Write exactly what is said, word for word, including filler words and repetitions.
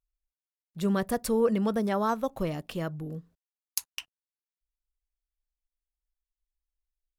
Jumatatũ nĩ mũthenya wa thoko ya Kiambu.